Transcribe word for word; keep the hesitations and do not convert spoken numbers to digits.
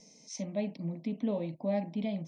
zenbait multiplo ohikoak dira